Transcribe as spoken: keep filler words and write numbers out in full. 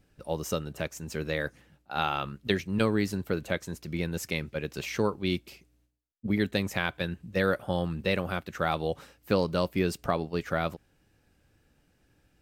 all of a sudden the Texans are there. Um, there's no reason for the Texans to be in this game, but it's a short week. Weird things happen. They're at home. They don't have to travel. Philadelphia's probably traveling.